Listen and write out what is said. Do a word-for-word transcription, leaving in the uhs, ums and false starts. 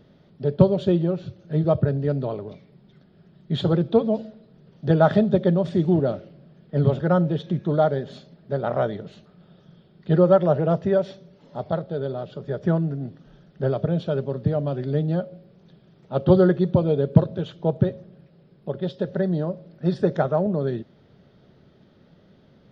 De todos ellos he ido aprendiendo algo. Y sobre todo de la gente que no figura en los grandes titulares de las radios. Quiero dar las gracias, aparte de la Asociación de la Prensa Deportiva Madrileña, a todo el equipo de Deportes COPE, porque este premio es de cada uno de ellos.